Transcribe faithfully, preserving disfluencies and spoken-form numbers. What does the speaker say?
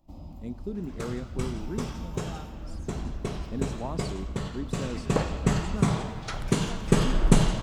including the area where Reep lives. In his lawsuit, Reep says, it's not